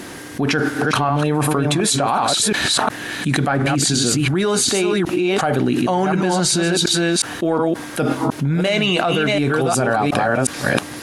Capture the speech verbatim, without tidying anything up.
which are commonly referred to as stocks. You could buy pieces of real estate, privately owned businesses, or the many other vehicles that are out there.